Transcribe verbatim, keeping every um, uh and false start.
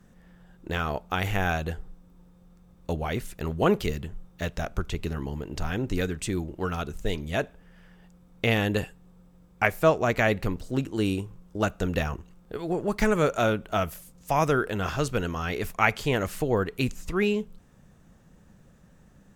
Now, I had a wife and one kid at that particular moment in time. The other two were not a thing yet. And I felt like I had completely let them down. What, what kind of a, a, a father and a husband am I if I can't afford a three